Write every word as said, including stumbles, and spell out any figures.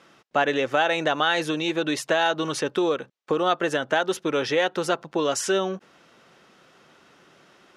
Para elevar ainda mais o nível do Estado no setor, foram apresentados projetos à população